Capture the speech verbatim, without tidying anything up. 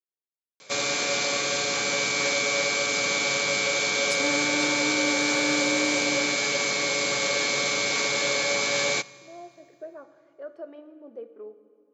Nossa, que legal. Eu também me mudei pro